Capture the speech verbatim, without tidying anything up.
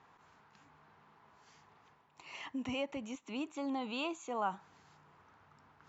да это действительно весело